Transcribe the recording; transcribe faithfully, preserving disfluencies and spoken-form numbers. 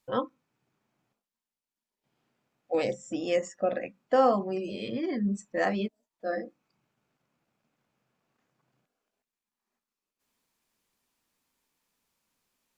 ¿no? Pues sí, es correcto, muy bien, se te da bien esto, ¿eh?